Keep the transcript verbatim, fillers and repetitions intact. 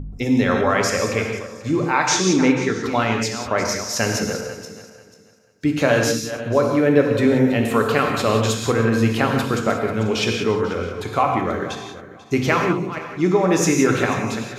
in there where I say, okay, you actually make your clients price sensitive. Because what you end up doing, and for accountants, I'll just put it as the accountant's perspective, and then we'll shift it over to, to copywriters. The accountant, you go in to see the accountant,